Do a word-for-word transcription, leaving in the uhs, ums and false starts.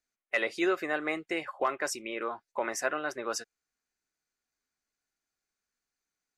Elegido finalmente Juan Casimiro, comenzaron las negociaciones.